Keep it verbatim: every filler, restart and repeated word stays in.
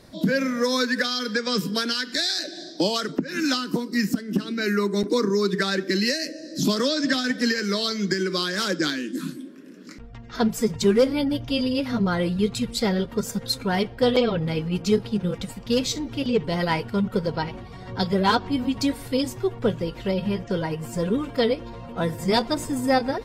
फिर रोजगार दिवस बना के और फिर लाखों की संख्या में लोगों को रोजगार के लिए, स्वरोजगार के लिए लोन दिलवाया जाएगा। हमसे जुड़े रहने के लिए हमारे यूट्यूब चैनल को सब्सक्राइब करें और नई वीडियो की नोटिफिकेशन के लिए बेल आइकॉन को दबाएं। अगर आप ये वीडियो फेसबुक पर देख रहे हैं तो लाइक जरूर करें और ज्यादा से ज्यादा